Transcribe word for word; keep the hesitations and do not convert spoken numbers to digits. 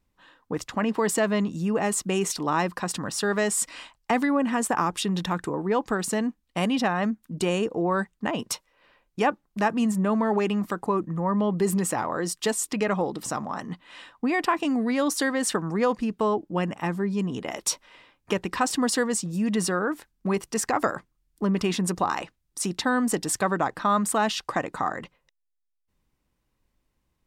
With twenty-four seven U S-based live customer service, everyone has the option to talk to a real person anytime, day or night. Yep, that means no more waiting for, quote, normal business hours just to get a hold of someone. We are talking real service from real people whenever you need it. Get the customer service you deserve with Discover. Limitations apply. See terms at discover.com slash credit card.